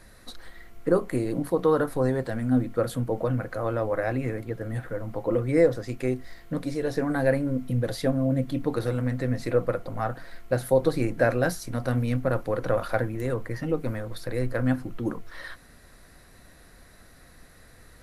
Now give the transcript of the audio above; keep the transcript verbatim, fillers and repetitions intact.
Creo que un fotógrafo debe también habituarse un poco al mercado laboral y debería también explorar un poco los videos. Así que no quisiera hacer una gran inversión en un equipo que solamente me sirva para tomar las fotos y editarlas, sino también para poder trabajar video, que es en lo que me gustaría dedicarme a futuro.